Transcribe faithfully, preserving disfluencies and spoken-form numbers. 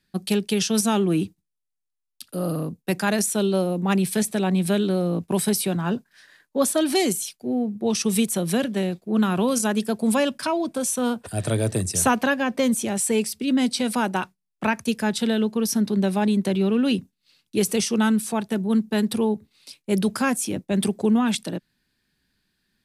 chelcheșoza lui pe care să-l manifeste la nivel profesional, o să-l vezi cu o șuviță verde, cu una roz, adică cumva el caută să atragă atenția, să atragă atenția, să exprime ceva, dar practic acele lucruri sunt undeva în interiorul lui. Este și un an foarte bun pentru educație, pentru cunoaștere.